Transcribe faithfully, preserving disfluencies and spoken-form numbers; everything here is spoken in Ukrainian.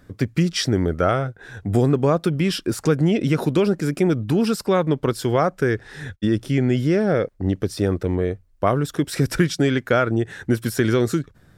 типічними, да? Бо набагато більш складні. Є художники, з якими дуже складно працювати, які не є ні пацієнтами Павлівської психіатричної лікарні, не спеціалізованих судів.